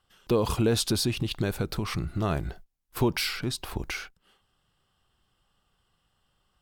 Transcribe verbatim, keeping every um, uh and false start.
Doch lässt es sich nicht mehr vertuschen, nein, futsch ist futsch.